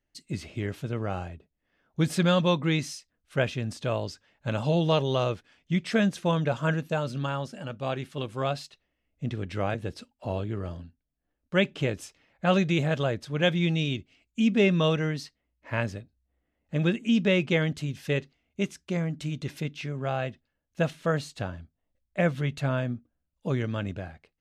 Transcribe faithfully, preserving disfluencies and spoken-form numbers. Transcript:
is here for the ride. With some elbow grease, fresh installs, and a whole lot of love, you transformed one hundred thousand miles and a body full of rust into a drive that's all your own. Brake kits, L E D headlights, whatever you need, eBay Motors has it. And with eBay Guaranteed Fit, it's guaranteed to fit your ride the first time, every time, or your money back.